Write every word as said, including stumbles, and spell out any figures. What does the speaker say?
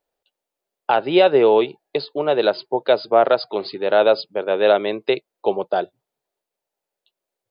A día de hoy es una de las pocas barras consideradas verdaderamente como tal.